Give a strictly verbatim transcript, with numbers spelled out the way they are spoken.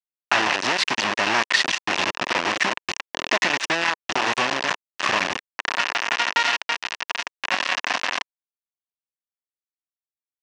αλλαγές και τις μεταλλάξεις του γενικού τραγουδιού τα τελευταία ογδόντα χρόνια.